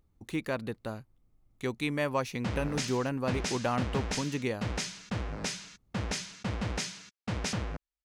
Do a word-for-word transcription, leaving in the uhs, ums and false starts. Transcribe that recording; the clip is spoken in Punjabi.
ਦੁਖੀ ਕਰ ਦਿੱਤਾ ਕਿਉਂਕਿ ਮੈਂ ਵਾਸ਼ਿੰਗਟਨ ਨੂੰ ਜੋੜਨ ਵਾਲੀ ਉਡਾਣ ਤੋਂ ਖੁੰਝ ਗਿਆ।